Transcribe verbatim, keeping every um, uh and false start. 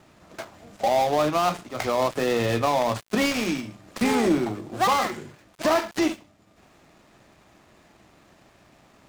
思います。いきますよ、せーの、スリー、ツー、ワン、ジャッジ。